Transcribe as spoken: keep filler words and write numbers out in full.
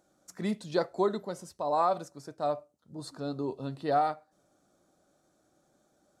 escrito de acordo com essas palavras que você está buscando ranquear.